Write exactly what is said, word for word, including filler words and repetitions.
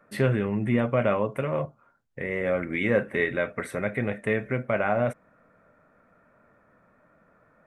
De un día para otro, eh, olvídate, la persona que no esté preparada